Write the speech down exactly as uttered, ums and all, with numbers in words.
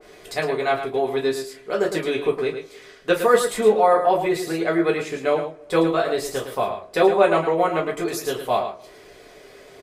ten, we're going to have to go over this relatively quickly. The first two are obviously, everybody should know, Tawbah and Istighfar. Tawbah, number one. Number two, Istighfar.